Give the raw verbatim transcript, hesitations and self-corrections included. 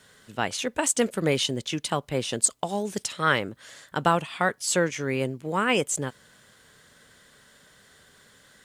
advice, your best information that you tell patients all the time about heart surgery and why it's not